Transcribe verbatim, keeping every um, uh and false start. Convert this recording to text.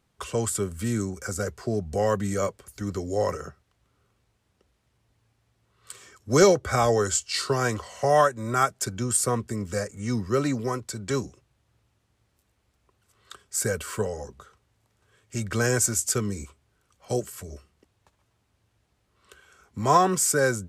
closer view as I pull Barbie up through the water. Willpower is trying hard not to do something that you really want to do, said Frog. He glances to me, hopeful. Mom says